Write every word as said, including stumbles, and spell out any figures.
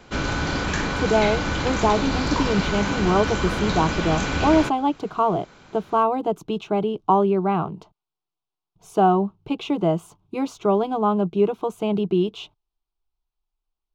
Today, we're diving into the enchanting world of the sea daffodil, or as I like to call it, the flower that's beach-ready all year round. So, picture this, you're strolling along a beautiful sandy beach,